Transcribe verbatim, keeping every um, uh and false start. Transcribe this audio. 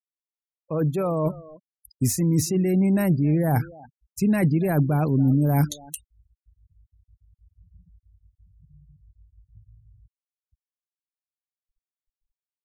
Ọjọ́ ìsinmi sílé ní Nàìjíríà tí Nàìjíríà gba òmìnira.